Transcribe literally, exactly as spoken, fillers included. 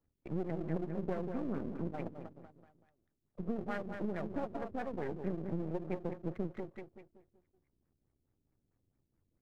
you know, to, to go home. Like, we want, you know, help our predators and, and look at the, the